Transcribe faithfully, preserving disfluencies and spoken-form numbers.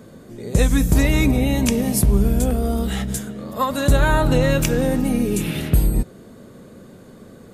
Everything in this world, all that I'll ever need.